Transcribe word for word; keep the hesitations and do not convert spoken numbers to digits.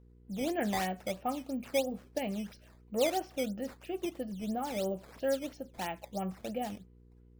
The Internet of uncontrolled things brought us to a distributed denial of service attack once again.